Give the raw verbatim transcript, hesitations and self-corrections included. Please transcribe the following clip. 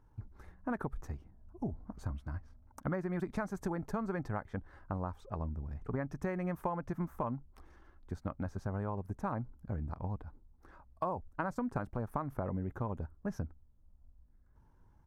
And a cup of tea. Oh, that sounds nice. Amazing music, chances to win, tons of interaction and laughs along the way. It'll be entertaining, informative and fun, just not necessarily all of the time, or in that order. Oh, and I sometimes play a fanfare on my recorder. Listen.